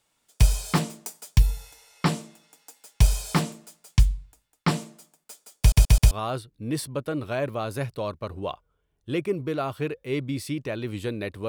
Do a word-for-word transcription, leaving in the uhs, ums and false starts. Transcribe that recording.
آغاز نسبتاً غیر واضح طور پر ہوا، لیکن بالآخر اے بی سی ٹیلی ویژن نیٹ ورک